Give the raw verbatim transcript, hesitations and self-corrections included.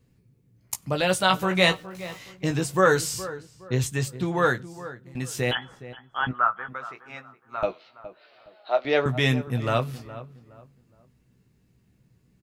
But let us not forget, in this verse, is this two words. And it said, in love. Everybody say, in love. Have you ever been in love?